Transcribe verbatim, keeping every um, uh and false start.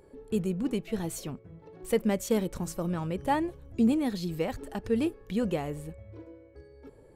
et des boues d'épuration. Cette matière est transformée en méthane, une énergie verte appelée biogaz.